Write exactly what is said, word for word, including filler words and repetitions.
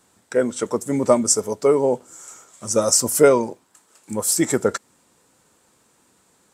כן, כשכותבים אותם בספר תוירו, אז הסופר מפסיק את